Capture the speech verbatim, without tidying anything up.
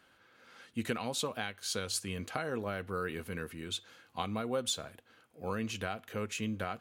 You can also access the entire library of interviews on my website, orange dot coaching dot